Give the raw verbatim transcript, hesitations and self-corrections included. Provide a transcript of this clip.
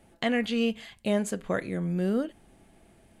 energy and support your mood.